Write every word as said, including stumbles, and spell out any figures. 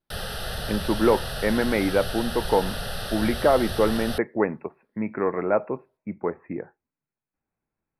En su blog eme meida punto com publica habitualmente cuentos, microrrelatos y poesía.